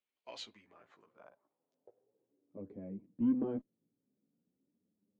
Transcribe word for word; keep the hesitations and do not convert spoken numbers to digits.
Also be mindful of that. Okay. Be mindful.